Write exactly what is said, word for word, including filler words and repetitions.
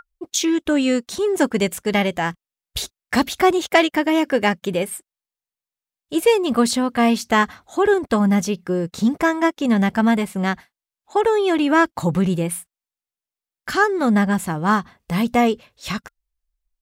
鍮という金属で作られたピッカピカに光り輝く楽器です。以前にご紹介したホルンと同じく金管楽器の仲間ですが、ホルンよりは小ぶりです。管の長さはだいたいひゃく